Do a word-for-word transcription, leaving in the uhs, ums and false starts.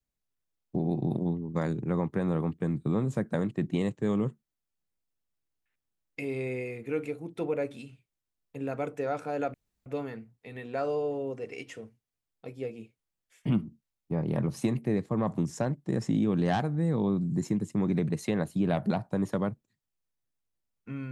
Uh, vale, lo comprendo, lo comprendo. ¿Dónde exactamente tiene este dolor? Eh, creo que justo por aquí, en la parte baja del abdomen, en el lado derecho. Aquí, aquí. Ya, ya, ¿lo siente de forma punzante, así, o le arde, o le siente así como que le presiona, así que le aplasta en esa parte? Mm,